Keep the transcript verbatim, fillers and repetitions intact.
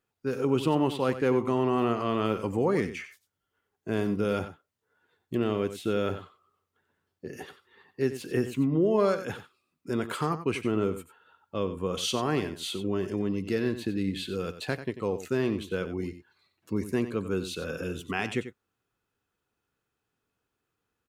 It was almost like they were going on a, on a, a voyage. And, uh, you know, it's, uh, it's, it's more an accomplishment of, of uh, science when, when you get into these uh, technical things that we, we think of as, uh, as magic.